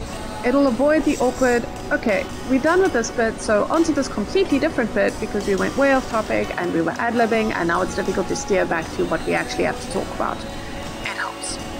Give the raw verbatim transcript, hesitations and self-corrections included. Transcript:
It'll avoid the awkward, okay, we're done with this bit, so onto this completely different bit because we went way off topic and we were ad-libbing and now it's difficult to steer back to what we actually have to talk about. It helps.